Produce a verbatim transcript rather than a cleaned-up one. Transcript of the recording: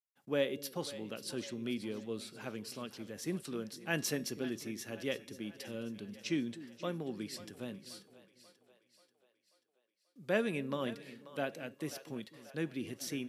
where it's possible that social media was having slightly less influence and sensibilities had yet to be turned and tuned by more recent events. Bearing in mind that at this point nobody had seen